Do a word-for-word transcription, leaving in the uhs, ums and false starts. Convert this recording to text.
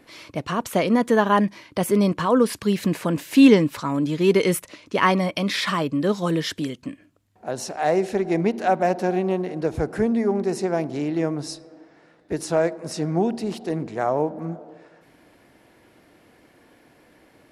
Der Papst erinnerte daran, dass in den Paulusbriefen von vielen Frauen die Rede ist, die eine entscheidende Rolle spielten. Als eifrige Mitarbeiterinnen in der Verkündigung des Evangeliums bezeugten sie mutig den Glauben